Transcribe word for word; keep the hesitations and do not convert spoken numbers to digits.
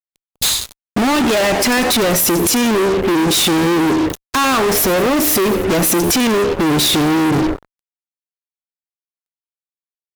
Moja ya tatu ya sitini ni ishirini au theluthi ya sitini ni ishirini.